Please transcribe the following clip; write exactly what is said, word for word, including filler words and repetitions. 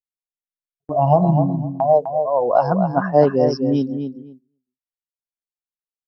وأهم حاجة اه وأهم حاجة يا زميلي